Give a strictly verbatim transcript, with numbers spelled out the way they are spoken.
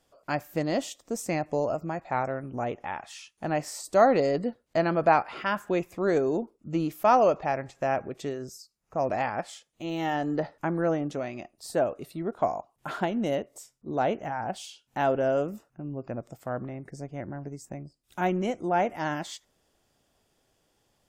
I finished the sample of my pattern Light Ash, and I started, and I'm about halfway through the follow-up pattern to that, which is called Ash, and I'm really enjoying it. So if you recall, I knit Light Ash out of, I'm looking up the farm name because I can't remember these things. I knit Light Ash